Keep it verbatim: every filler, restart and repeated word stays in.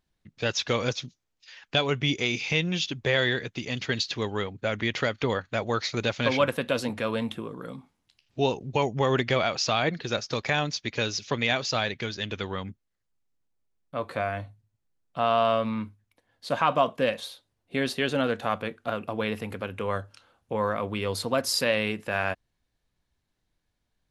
Let's go. That's that would be a hinged barrier at the entrance to a room. That would be a trap door. That works for the But what definition. if it doesn't go into a room? Well, wh where would it go outside? Because that still counts because from the outside it goes into the room. Okay. Um, so how about this? Here's here's another topic, a, a way to think about a door or a wheel. So let's say that